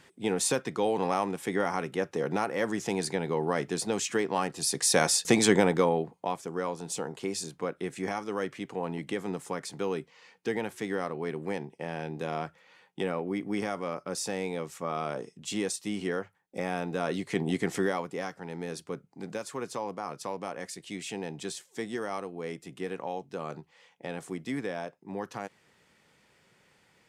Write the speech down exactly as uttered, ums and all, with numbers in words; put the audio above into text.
you know, set the goal and allow them to figure out how to get there. Not everything is going to go right. There's no straight line to success. Things are going to go off the rails in certain cases, but if you have the right people and you give them the flexibility, they're going to figure out a way to win. And, uh, you know, we, we have a, a saying of uh, G S D here, and uh, you can you can figure out what the acronym is, but that's what it's all about. It's all about execution and just figure out a way to get it all done. And if we do that, more time.